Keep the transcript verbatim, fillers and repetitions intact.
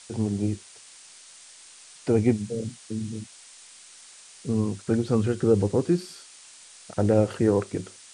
من البيت. كنت بجيب مم، كنت بجيب سندوتشات كده بطاطس على خيار كده.